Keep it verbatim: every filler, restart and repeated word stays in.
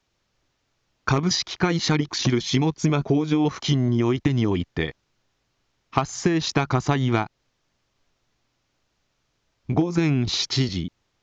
株式会社リクシル下妻工場付近においてにおいて、発生した火災は、ごぜんしちじ